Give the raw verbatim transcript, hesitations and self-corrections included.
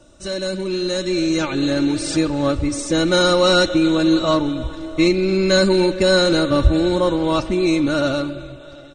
له الذي يعلم السر في السماوات والأرض إنه كان غفورا رحيما.